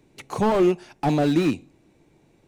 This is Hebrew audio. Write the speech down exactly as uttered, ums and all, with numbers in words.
כל עמלי.